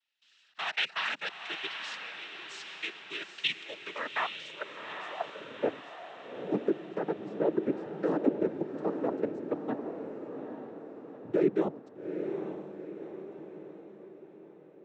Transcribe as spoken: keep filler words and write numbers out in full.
They don't.